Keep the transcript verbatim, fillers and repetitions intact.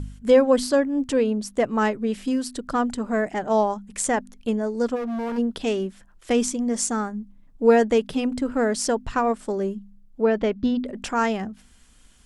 There were certain dreams that might refuse to come to her at all except in a little morning cave facing the sun, where they came to her so powerfully, where they beat a triumph.